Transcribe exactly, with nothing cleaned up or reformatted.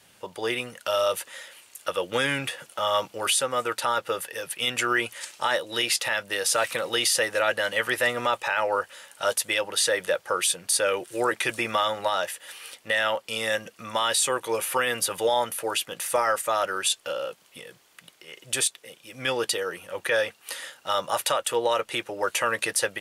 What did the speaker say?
a bleeding of of a wound um, or some other type of, of injury, I at least have this. I can at least say that I've done everything in my power uh, to be able to save that person. So, or it could be my own life. Now, in my circle of friends of law enforcement, firefighters, uh, you know, just military, okay, um, I've talked to a lot of people where tourniquets have